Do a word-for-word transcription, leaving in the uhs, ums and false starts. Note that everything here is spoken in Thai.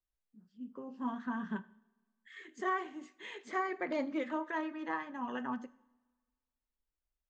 กลัวค่ะใช่ใช่ประเด็นคือเข้าใกล้ไม่ได้น้องแล้วน้องจะ